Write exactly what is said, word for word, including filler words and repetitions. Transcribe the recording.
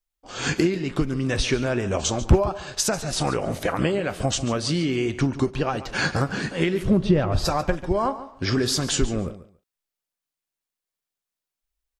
Et l'économie nationale et leurs emplois, ça, ça sent le renfermer, la France moisie et tout le copyright. Hein. Et les frontières, ça rappelle quoi? Je vous laisse cinq secondes.